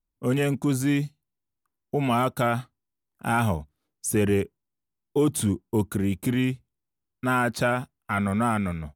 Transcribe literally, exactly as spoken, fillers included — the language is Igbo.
onye nkụzi ụmụaka ahụ sere otu okirikiri na-acha anụnụ anụnụ